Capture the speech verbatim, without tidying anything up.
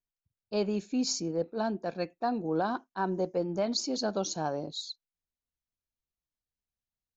Edifici de planta rectangular amb dependències adossades.